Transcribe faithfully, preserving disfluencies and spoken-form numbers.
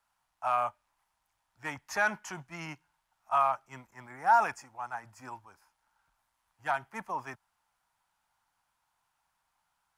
uh, they tend to be, uh, in, in reality, when I deal with young people, they